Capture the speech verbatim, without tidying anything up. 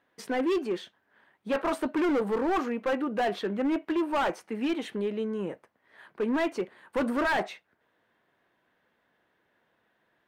ясновидишь, я просто плюну в рожу и пойду дальше. Да мне плевать, ты веришь мне или нет. Понимаете? Вот врач.